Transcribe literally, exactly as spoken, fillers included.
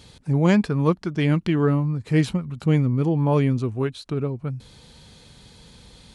They went and looked at the empty room, the casement between the middle mullions of which stood open.